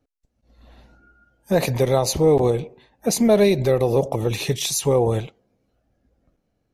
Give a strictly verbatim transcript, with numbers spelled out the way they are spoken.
Ad k-d-rreɣ s wawal asmi ara yi-d-terreḍ uqbel kečč s wawal.